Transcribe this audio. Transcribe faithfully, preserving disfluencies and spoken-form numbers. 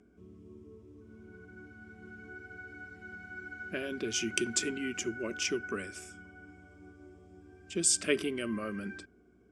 And as you continue to watch your breath, just taking a moment